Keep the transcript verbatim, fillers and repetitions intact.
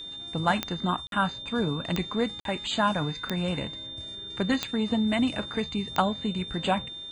The light does not pass through and a grid-type shadow is created. For this reason, many of Christie's L C D projectors